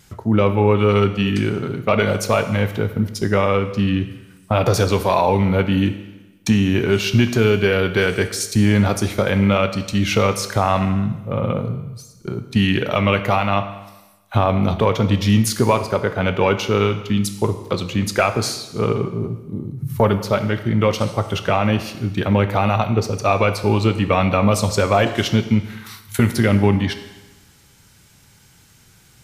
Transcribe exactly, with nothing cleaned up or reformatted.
cooler wurde, die gerade in der zweiten Hälfte der fünfziger, die, man hat das ja so vor Augen, ne, die, die Schnitte der, der Textilien hat sich verändert, die T-Shirts kamen, äh, die Amerikaner haben nach Deutschland die Jeans gebracht. Es gab ja keine deutsche Jeans-Produkte, also Jeans gab es äh, vor dem Zweiten Weltkrieg in Deutschland praktisch gar nicht. Die Amerikaner hatten das als Arbeitshose, die waren damals noch sehr weit geschnitten. In den fünfzigern wurden die